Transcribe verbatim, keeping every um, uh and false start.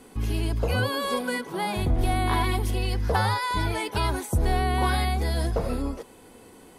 Keep you been playing games. I keep hoping it will stay. Wonder who